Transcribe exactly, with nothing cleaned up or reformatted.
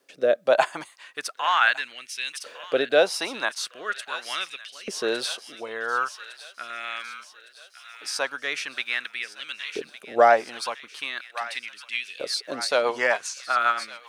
that, but I mean, it's odd in one sense, but it does seem that sports were one of the places where um, segregation began to be eliminated. Right. And it was like, we can't continue to do this. Yes. And so, yes. Um,